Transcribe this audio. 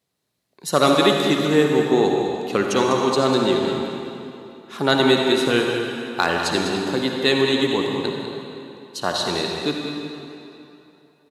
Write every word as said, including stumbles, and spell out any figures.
사람들이 기도해보고 결정하고자 하는 이유는 하나님의 뜻을 알지 못하기 때문이기보다는 자신의 뜻,